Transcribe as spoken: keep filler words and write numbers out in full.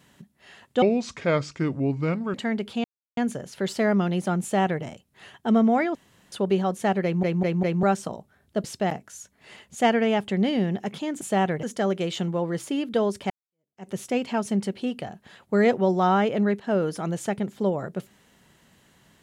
Dole's casket will then return to Kansas for ceremonies on Saturday. A memorial will be held Saturday morning. Russell, the specs. Saturday afternoon, a Kansas Saturday delegation will receive Dole's casket at the State House in Topeka, where it will lie and repose on the second floor before